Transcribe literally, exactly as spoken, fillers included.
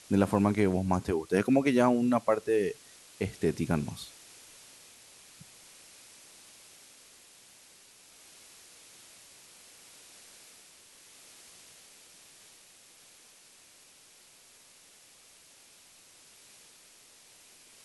de la forma que vos más te guste. Es como que ya una parte estética más.